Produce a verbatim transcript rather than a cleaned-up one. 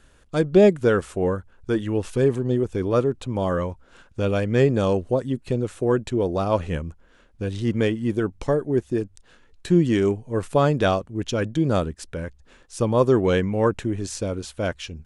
I beg, therefore, that you will favor me with a letter tomorrow, that I may know what you can afford to allow him, that he may either part with it to you or find out, which I do not expect, some other way more to his satisfaction.